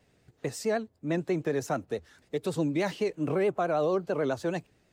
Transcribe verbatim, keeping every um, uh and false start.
especialmente interesante. Esto es un viaje reparador de relaciones